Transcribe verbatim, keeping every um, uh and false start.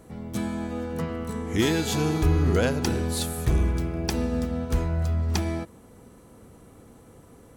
Here's a rabbit's foot.